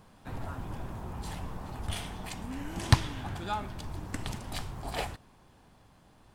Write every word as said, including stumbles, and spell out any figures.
교장.